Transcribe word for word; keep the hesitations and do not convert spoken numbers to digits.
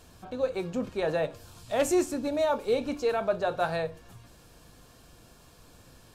Party को एकजुट किया जाए। ऐसी स्थिति में अब एक ही चेहरा बच जाता है।